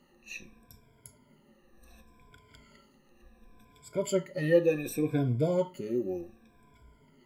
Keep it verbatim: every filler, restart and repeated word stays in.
Skoczek E jeden jest ruchem do tyłu.